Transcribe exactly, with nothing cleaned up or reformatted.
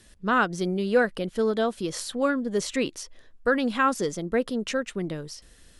Mobs in New York and Philadelphia swarmed the streets, burning houses and breaking church windows.